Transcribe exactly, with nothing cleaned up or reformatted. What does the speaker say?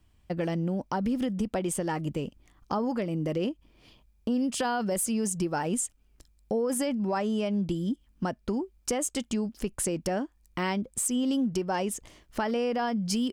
ಗಳನ್ನು ಅಭಿವೃದ್ಧಿಪಡಿಸಲಾಗಿದೆ, ಅವುಗಳೆಂದರೆ ಇಂಟ್ರಾವೆಸಿಯುಸ್ ಡಿವೈಸ್, ಒಝೆಡ್ ವೈ ಎನ್ ಡಿ ಮತ್ತು chest tube fixator and ceiling device ಫಲೇರಾ G